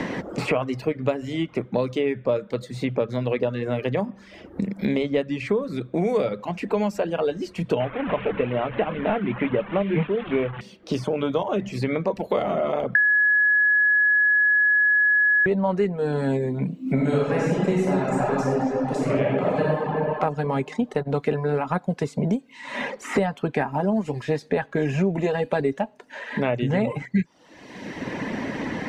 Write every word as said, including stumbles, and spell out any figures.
sur des trucs basiques, bon, ok, pas, pas de souci, pas besoin de regarder les ingrédients, mais il y a des choses où euh, quand tu commences à lire la liste, tu te rends compte qu'en fait elle est interminable et qu'il y a plein de choses euh, qui sont dedans et tu sais même pas pourquoi. Euh... Je lui ai demandé de me, me réciter sa, sa recette parce qu'elle n'avait pas vraiment, pas vraiment écrite, donc elle me l'a raconté ce midi. C'est un truc à rallonge, donc j'espère que j'oublierai pas d'étapes. Allez, mais...